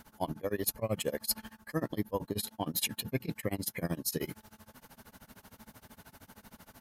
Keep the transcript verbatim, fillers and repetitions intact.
on various projects, currently focused on certificate transparency.